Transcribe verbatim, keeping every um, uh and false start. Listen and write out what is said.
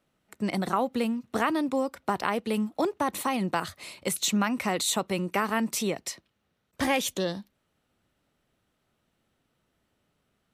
In Raubling, Brannenburg, Bad Aibling und Bad Feilenbach ist Schmankerl-Shopping garantiert. Prechtl!